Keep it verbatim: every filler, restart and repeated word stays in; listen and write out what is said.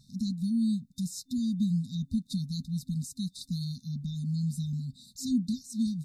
that very disturbing uh, picture that was being sketched there uh, by Nomzamo. So does he have